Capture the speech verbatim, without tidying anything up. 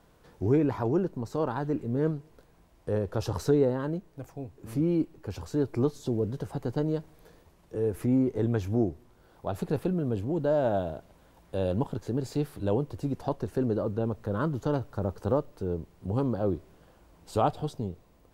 وهي اللي حولت مسار عادل امام آه كشخصيه يعني مفهوم في كشخصيه لص، وودته في حته ثانيه آه في المشبوه. وعلى فكره فيلم المشبوه ده آه المخرج سمير سيف لو انت تيجي تحط الفيلم ده قدامك كان عنده ثلاث كاركترات آه مهمه قوي. سعاد حسني